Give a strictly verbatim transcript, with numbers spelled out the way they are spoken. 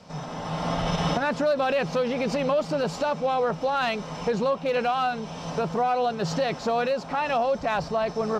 And that's really about it. So as you can see, most of the stuff while we're flying is located on the throttle and the stick. So it is kind of H O T A S-like when we're